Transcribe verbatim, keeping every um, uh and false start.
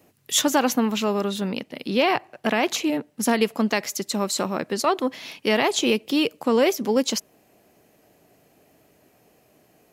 Що зараз нам важливо розуміти? Є речі, взагалі в контексті цього всього епізоду, є речі, які колись були частиною